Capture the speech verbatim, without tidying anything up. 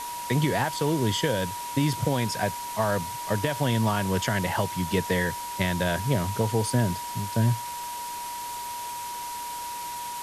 I think you absolutely should. These points are are definitely in line with trying to help you get there and, uh, you know, go full send. You know what I'm saying?